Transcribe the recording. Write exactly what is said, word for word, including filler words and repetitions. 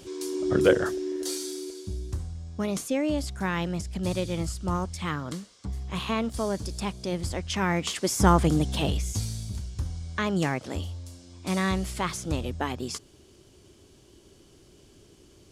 are there. When a serious crime is committed in a small town, a handful of detectives are charged with solving the case. I'm Yardley, and I'm fascinated by these